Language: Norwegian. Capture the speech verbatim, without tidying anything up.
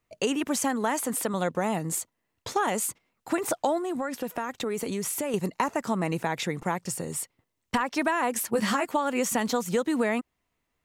eighty percent less than similar brands. Plus, Quince only works with factories that use safe and ethical manufacturing practices. Pack your bags with high-quality essentials you'll be wearing